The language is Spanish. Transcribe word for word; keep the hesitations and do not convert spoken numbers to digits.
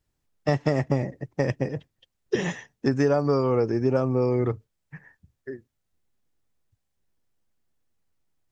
Estoy tirando duro, estoy tirando duro.